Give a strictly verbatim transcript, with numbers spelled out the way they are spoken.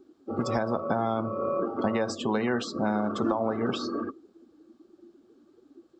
which has, um, I guess, two layers, uh, two down layers.